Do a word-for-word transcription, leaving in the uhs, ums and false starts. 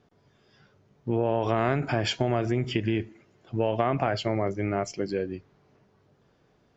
واقعاً پشمام از این کلید، واقعاً پشمام از این نسل جدید.